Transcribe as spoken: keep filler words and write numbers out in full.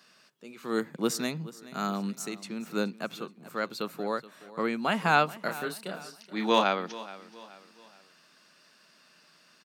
Thank you for listening. Um, stay tuned for the episode for episode four, where we might have our first guest. We will have her.